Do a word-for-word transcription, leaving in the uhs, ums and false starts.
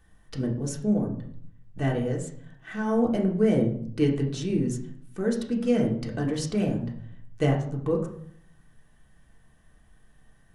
was formed. That is, how and when did the Jews first begin to understand that the book